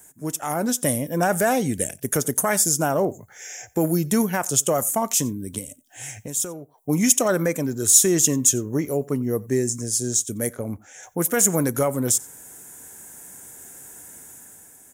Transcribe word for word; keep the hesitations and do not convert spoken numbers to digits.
which I understand, and I value that because the crisis is not over. But we do have to start functioning again. And so when you started making the decision to reopen your businesses, to make them, well, especially when the governors